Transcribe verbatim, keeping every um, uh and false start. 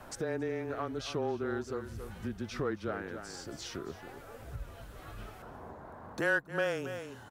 standing on the shoulders of the Detroit Giants. It's true. Derek May.